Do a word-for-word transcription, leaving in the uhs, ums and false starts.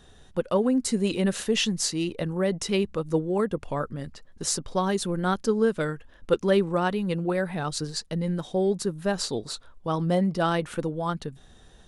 But owing to the inefficiency and red tape of the War Department, the supplies were not delivered, but lay rotting in warehouses and in the holds of vessels, while men died for the want of them.